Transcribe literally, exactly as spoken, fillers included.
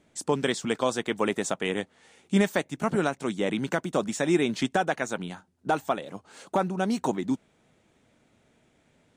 rispondere sulle cose che volete sapere. In effetti, proprio l'altro ieri mi capitò di salire in città da casa mia, dal falero, quando un amico veduto